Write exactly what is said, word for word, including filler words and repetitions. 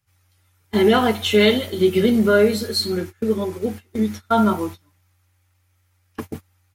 À l'heure actuelle, les Green Boys sont le plus grand groupe ultra marocain.